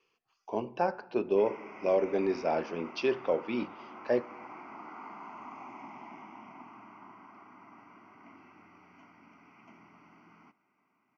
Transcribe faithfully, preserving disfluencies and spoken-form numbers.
Kontaktu do la organizaĵojn ĉirkaŭ vi kaj